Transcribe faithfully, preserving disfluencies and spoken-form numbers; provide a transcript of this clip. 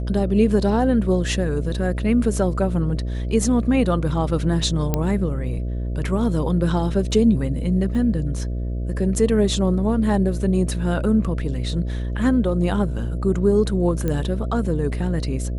and I believe that Ireland will show that her claim for self-government is not made on behalf of national rivalry, but rather on behalf of genuine independence. The consideration on the one hand of the needs of her own population, and on the other, goodwill towards that of other localities.